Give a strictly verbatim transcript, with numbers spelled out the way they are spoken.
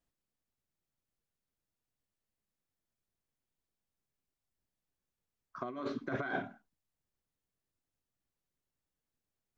خلاص اتفقنا.